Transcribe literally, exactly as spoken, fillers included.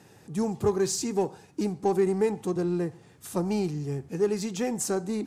di un progressivo impoverimento delle famiglie e dell'esigenza di